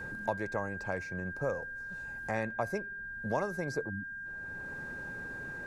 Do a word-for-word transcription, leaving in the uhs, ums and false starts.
object orientation in Perl. And I think one of the things that